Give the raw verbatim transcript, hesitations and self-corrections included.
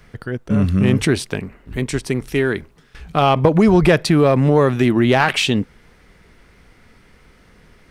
Accurate that. Mm-hmm. Interesting. Interesting theory. Uh, but we will get to uh, more of the reaction